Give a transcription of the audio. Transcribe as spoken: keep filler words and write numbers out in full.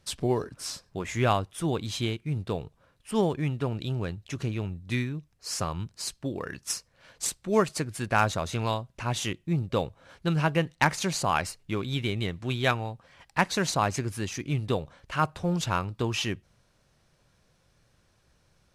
sports. 我需要做一些运动。做运动的英文就可以用 do some sports。Sports 这个字大家小心咯，它是运动，那么它跟 exercise 有一点点不一样哦。exercise 这个字是运动，它通常都是